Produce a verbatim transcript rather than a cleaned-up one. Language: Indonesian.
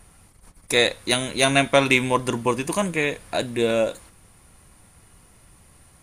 kayak yang yang nempel di motherboard itu kan kayak ada